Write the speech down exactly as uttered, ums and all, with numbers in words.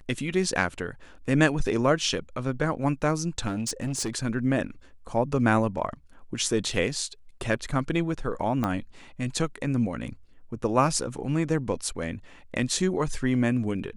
A few days after, they met with a large ship of about one thousand tons and six hundred men, called the Malabar, which they chased, kept company with her all night, and took in the morning, with the loss of only their boatswain and two or three men wounded.